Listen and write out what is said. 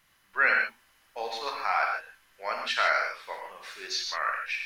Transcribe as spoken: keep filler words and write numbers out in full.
Brehm also had one child from her first marriage.